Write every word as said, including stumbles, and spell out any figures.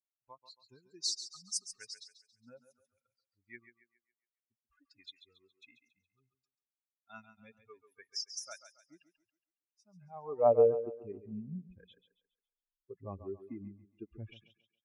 But though this unsuppressed mirth revealed the prettiest row of teeth in the world, and made the whole face excited beautiful, somehow or other it gave me no pleasure, but rather a feeling of depression.